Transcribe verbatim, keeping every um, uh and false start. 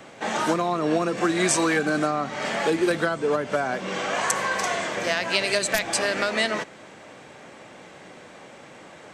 went on and won it pretty easily, and then uh, they, they grabbed it right back. Yeah, again, it goes back to momentum.